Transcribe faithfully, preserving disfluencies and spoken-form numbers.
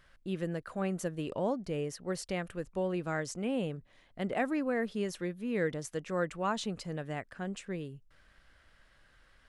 Even the coins of the old days were stamped with Bolivar's name, and everywhere he is revered as the George Washington of that country.